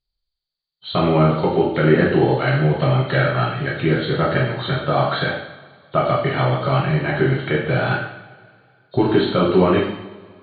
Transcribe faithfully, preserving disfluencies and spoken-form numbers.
Samuel koputteli etuoveen muutaman kerran ja kiersi rakennuksen taakse. Takapihallakaan ei näkynyt ketään. Kurkisteltuani